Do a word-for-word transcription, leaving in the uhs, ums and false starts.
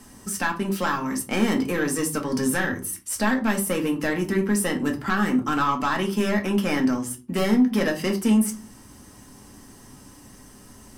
stopping flowers, and irresistible desserts. Start by saving thirty-three percent with Prime on all body care and candles. Then get a fifteen